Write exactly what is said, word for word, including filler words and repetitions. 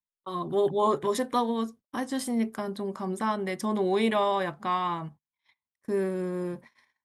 어 뭐 뭐 멋있다고 해 주시니깐 좀 감사한데 저는 오히려 약간 그